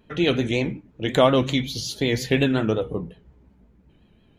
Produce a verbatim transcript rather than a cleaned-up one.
For the majority of the game, Ricardo keeps his face hidden under a hood.